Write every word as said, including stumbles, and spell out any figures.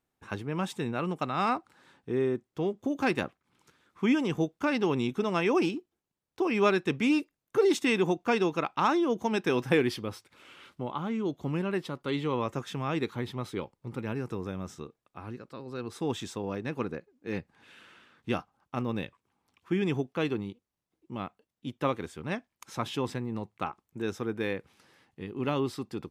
初めましてになるのかな。えー、っとこう書いてある。冬に北海道に行くのが良いと言われてびっくりしている北海道から愛を込めてお便りします。もう愛を込められちゃった以上は私も愛で返しますよ。本当にありがとうございます。ありがとうございます。相思相愛ね、これで。えー、いやあのね、冬に北海道に、まあ、行ったわけですよね。札沼線に乗った。でそれで、えー、浦臼っていうと